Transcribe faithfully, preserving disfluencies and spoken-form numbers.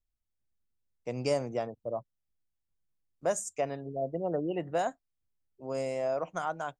كان جامد يعني بصراحه. بس كان الدنيا ليلت بقى، ورحنا قعدنا على